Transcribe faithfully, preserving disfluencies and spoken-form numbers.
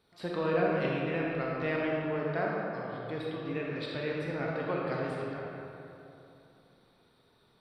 Zeko eran egin diren planteamenduetan aurkeztu diren esperientzien arteko elkarrizketan.